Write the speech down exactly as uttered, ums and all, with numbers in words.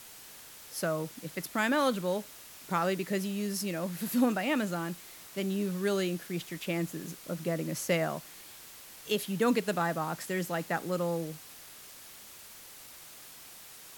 So if it's Prime eligible, probably because you use, you know, Fulfillment by Amazon, then you've really increased your chances of getting a sale. If you don't get the buy box, there's like that little